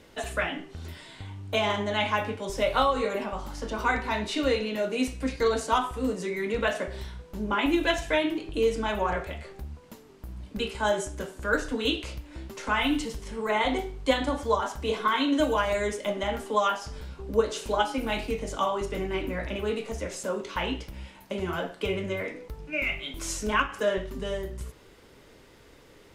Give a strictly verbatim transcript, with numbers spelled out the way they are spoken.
best friend. And then I had people say, oh, you're gonna have a, such a hard time chewing, you know, these particular soft foods are your new best friend. My new best friend is my water pick. Because the first week, trying to thread dental floss behind the wires and then floss, which flossing my teeth has always been a nightmare anyway because they're so tight. And, you know, I'll get it in there and snap the, the